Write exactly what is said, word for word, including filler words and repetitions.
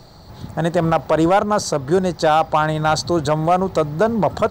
અને તેમના પરિવારના સભ્યોને ચા પાણી નાસ્તો જમવાનું તદ્દન મફત